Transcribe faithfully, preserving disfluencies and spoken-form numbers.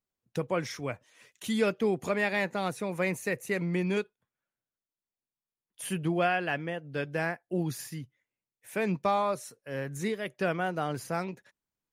T'as pas le choix. Kyoto, première intention, vingt-septième minute. Tu dois la mettre dedans aussi. Fais une passe euh, directement dans le centre.